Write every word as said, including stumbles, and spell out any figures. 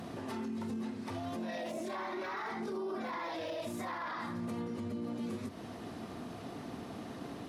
Es la naturaleza.